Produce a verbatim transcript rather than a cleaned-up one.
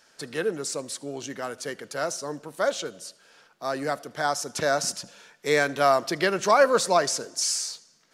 To get into some schools, you got to take a test. Some professions, uh, you have to pass a test. And uh, to get a driver's license,